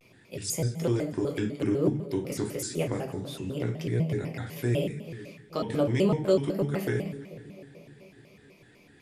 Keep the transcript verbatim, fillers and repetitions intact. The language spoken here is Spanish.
El centro del producto que se ofrecía para consumir al cliente era café. Con los mismos productos con café,